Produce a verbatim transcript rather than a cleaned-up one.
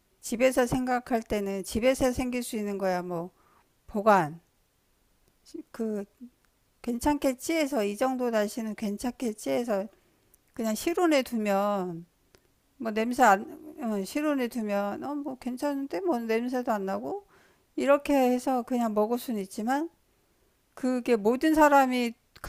집에서 생각할 때는 집에서 생길 수 있는 거야. 뭐 보관. 그 괜찮겠지 해서 이 정도 날씨는 괜찮겠지 해서 그냥 실온에 두면 뭐 냄새 안 어, 실온에 두면 어 뭐 괜찮은데 뭐 냄새도 안 나고 이렇게 해서 그냥 먹을 수는 있지만 그게 모든 사람이